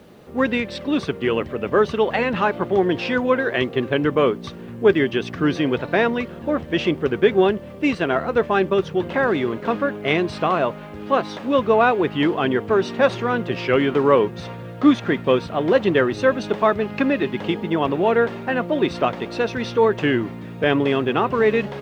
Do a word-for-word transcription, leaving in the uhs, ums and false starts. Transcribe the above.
We're the exclusive dealer for the versatile and high-performance shearwater and contender boats. Whether you're just cruising with a family or fishing for the big one, these and our other fine boats will carry you in comfort and style. Plus, we'll go out with you on your first test run to show you the ropes. Goose Creek boasts a legendary service department committed to keeping you on the water and a fully stocked accessory store too. Family owned and operated,